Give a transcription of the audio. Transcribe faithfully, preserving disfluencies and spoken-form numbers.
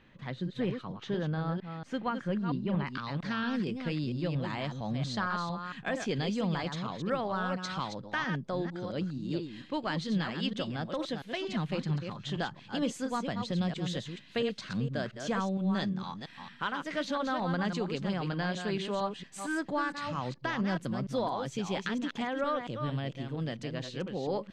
才是最好吃的呢？丝瓜可以用来熬汤，也可以用来红烧，而且呢用来炒肉啊、炒蛋都可以。不管是哪一种呢，都是非常非常的好吃的，因为丝瓜本身呢就是非常的娇嫩哦。好了，这个时候呢，我们呢就给朋友们呢说一说丝瓜炒蛋要怎么做。谢谢 Auntie Carol 给朋友们提供的这个食谱。